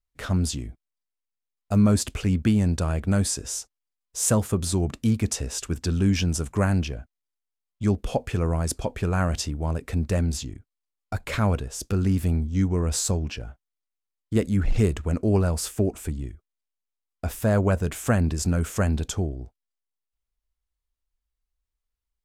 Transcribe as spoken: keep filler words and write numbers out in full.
comes you. A most plebeian diagnosis, self-absorbed egotist with delusions of grandeur. You'll popularize popularity while it condemns you, a cowardice believing you were a soldier. Yet you hid when all else fought for you. A fair-weathered friend is no friend at all.